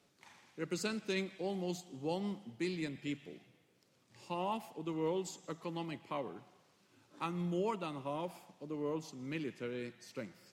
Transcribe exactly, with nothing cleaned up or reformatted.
Representing almost one billion people, half of the world's economic power, and more than half of the world's military strength.